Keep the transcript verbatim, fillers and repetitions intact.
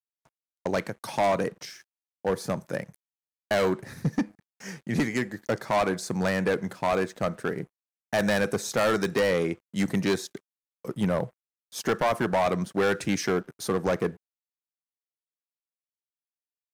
like a cottage or something out. You need to get a cottage, some land out in cottage country. And then at the start of the day, you can just, you know, strip off your bottoms, wear a t-shirt, sort of like a